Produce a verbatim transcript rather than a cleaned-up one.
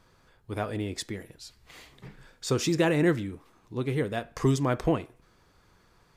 without any experience. So she's got an interview. Look at here. That proves my point.